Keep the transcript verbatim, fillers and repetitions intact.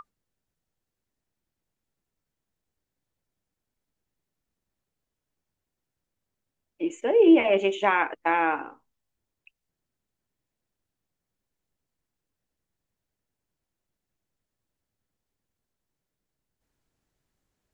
Isso aí, aí a gente já, já...